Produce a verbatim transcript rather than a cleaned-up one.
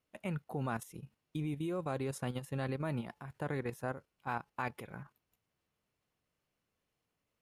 en Kumasi y vivió varios años en Alemania hasta regresar a Accra.